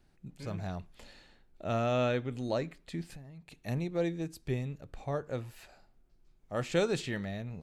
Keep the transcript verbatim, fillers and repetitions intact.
somehow. Mm. Uh, I would like to thank anybody that's been a part of our show this year, man.